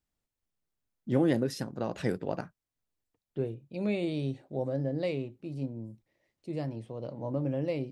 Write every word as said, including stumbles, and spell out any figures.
永远都想不到它有多大。对，因为我们人类毕竟就像你说的，我们人类